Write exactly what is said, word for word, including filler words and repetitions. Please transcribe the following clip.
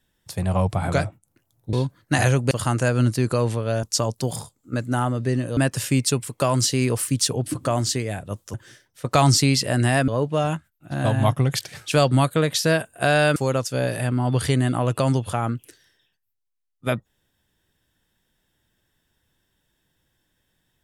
wat we in Europa okay. hebben. Cool. Nou, dat is ook we gaan het hebben natuurlijk over... Uh, het zal toch met name binnen met de fiets op vakantie of fietsen op vakantie. Ja, dat uh, vakanties en hè, Europa. Uh, wel het makkelijkste. is wel het makkelijkste. Uh, voordat we helemaal beginnen en alle kanten op gaan. We